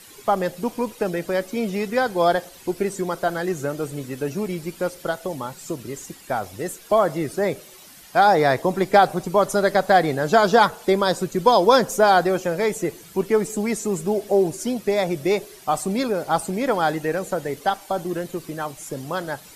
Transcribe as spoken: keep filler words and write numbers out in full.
O equipamento do clube também foi atingido e agora o Criciúma está analisando as medidas jurídicas para tomar sobre esse caso. Vê se pode isso, hein? Ai, ai, complicado, futebol de Santa Catarina. Já, já, tem mais futebol? Antes, a The Ocean Race, porque os suíços do Holcim P R B assumiram, assumiram a liderança da etapa durante o final de semana